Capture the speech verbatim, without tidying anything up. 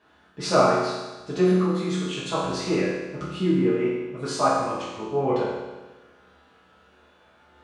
Besides, the difficulties which are top us here are peculiarly of a psychological order.